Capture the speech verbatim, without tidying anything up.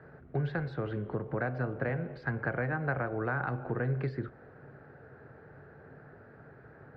Uns sensors incorporats al tren s'encarreguen de regular el corrent que circula.